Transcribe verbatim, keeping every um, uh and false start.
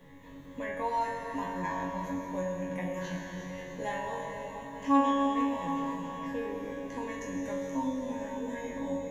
มันก็หนักหนาพอสมควรเหมือนกันนะคะแล้วเท่านั้นไม่พอคือทำไมถึงกับต้องมาไล่ออก